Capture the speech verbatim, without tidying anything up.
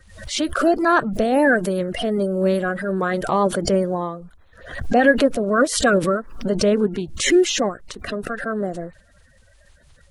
She could not bear the impending weight on her mind all the day long. Better get the worst over. The day would be too short to comfort her mother.